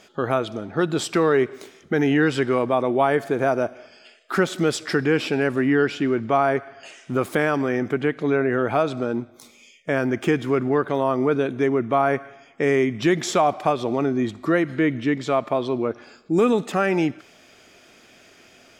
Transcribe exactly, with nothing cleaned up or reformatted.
her husband. Heard the story many years ago about a wife that had a Christmas tradition. Every year she would buy the family, and particularly her husband, and the kids would work along with it. They would buy a jigsaw puzzle, one of these great big jigsaw puzzles with little tiny